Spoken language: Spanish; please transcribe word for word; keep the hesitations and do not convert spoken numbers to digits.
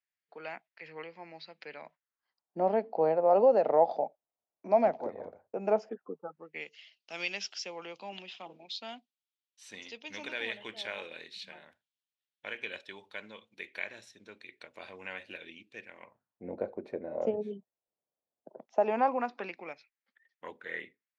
película que se volvió famosa, pero no recuerdo, algo de rojo, no me acuerdo, Ok. tendrás que escuchar porque también es que se volvió como muy famosa. Sí, Estoy nunca pensando la había como en esa... escuchado a ella. Ahora que la estoy buscando de cara, siento que capaz alguna vez la vi, pero nunca escuché nada de ella. Sí, salió en algunas películas. Ok.